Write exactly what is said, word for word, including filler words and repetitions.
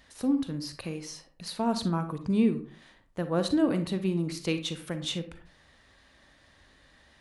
Thornton's case, as far as Margaret knew, there was no intervening stage of friendship.